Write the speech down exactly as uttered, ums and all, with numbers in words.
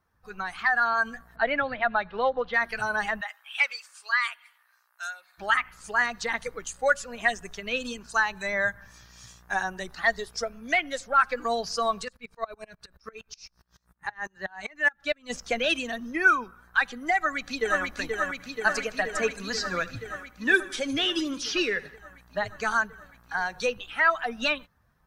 with my hat on. I didn't only have my global jacket on, I had that heavy flag, uh, black flag jacket, which fortunately has the Canadian flag there. And they had this tremendous rock and roll song just before I went up to preach. And uh, I ended up giving this Canadian a new, I can never repeat it, I don't think. I have to get that tape and listen to it. New Canadian cheer that God uh, gave me. How a Yankee